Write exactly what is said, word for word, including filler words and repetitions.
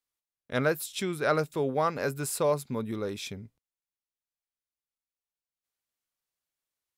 And let's choose L F O one as the source modulation.